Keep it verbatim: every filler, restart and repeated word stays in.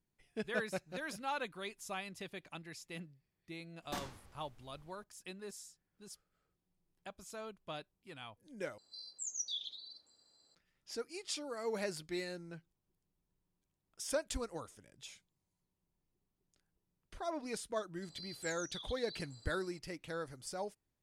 There's there's not a great scientific understanding of how blood works in this this episode, but, you know. No. So Ichiro has been sent to an orphanage. Probably a smart move, to be fair. Takuya can barely take care of himself.